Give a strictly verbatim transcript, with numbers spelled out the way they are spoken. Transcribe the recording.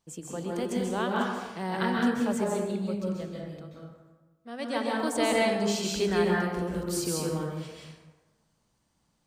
Sì, qualitativa, eh, anche in fase di imbottigliamento. Ma vediamo cos'è un disciplinare di produzione.